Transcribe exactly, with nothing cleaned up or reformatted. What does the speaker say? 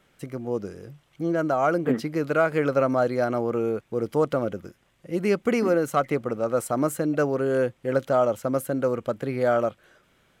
போது நீங்க அந்த ஆளுங்கட்சிக்கு எதிராக எழுதுற மாதிரியான ஒரு ஒரு தோற்றம் வருது. இது எப்படி ஒரு சாத்தியப்படுது? அதாவது சமஸ் என்ற ஒரு எழுத்தாளர், சமஸ் என்ற ஒரு பத்திரிகையாளர்